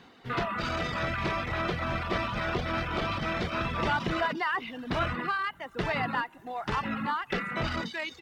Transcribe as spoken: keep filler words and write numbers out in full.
Got me like that in the mud pot. That's the way I like it more often than not. It's a great